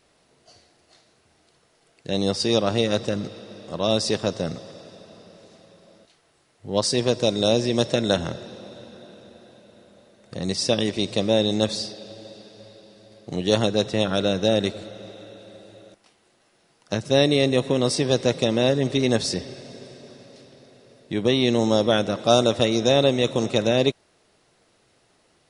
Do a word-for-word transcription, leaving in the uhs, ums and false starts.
لأن يصير هيئة راسخة وصفة لازمة لها، يعني السعي في كمال النفس ومجاهدتها على ذلك. الثاني أن يكون صفة كمال في نفسه يبين ما بعد. قال: فإذا لم يكن كذلك